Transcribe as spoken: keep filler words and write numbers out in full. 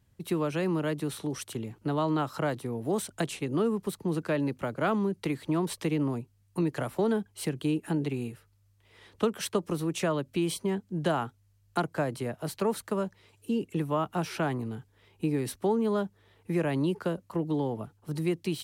Уважаемые радиослушатели, на волнах Радио ВОС очередной выпуск музыкальной программы «Тряхнем стариной». У микрофона Сергей Андреев. Только что прозвучала песня «Да» Аркадия Островского и Льва Ашанина. Ее исполнила Вероника Круглова. В две тысячи